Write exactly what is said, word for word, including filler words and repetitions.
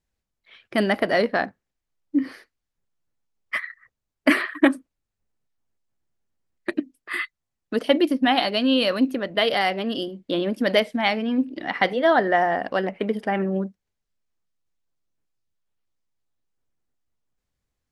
كان نكد قوي فعلا. بتحبي تسمعي اغاني وانتي متضايقه؟ اغاني ايه يعني وانتي متضايقه تسمعي اغاني حزينه ولا ولا تحبي تطلعي من المود؟